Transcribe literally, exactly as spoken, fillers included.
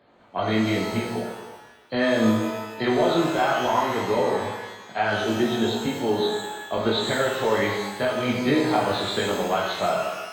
on Indian people. And it wasn't that long ago, as indigenous peoples of this territory, that we did have a sustainable lifestyle.